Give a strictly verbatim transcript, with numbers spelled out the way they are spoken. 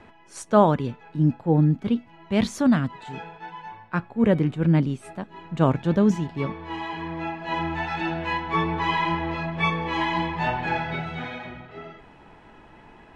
Storie, incontri, personaggi. A cura del giornalista Giorgio D'Ausilio.